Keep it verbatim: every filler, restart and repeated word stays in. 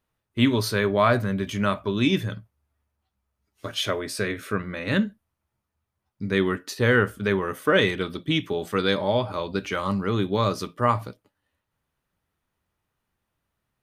He will say, "Why then did you not believe him?" But shall we say from man? They were terrif- they were afraid of the people, for they all held that John really was a prophet.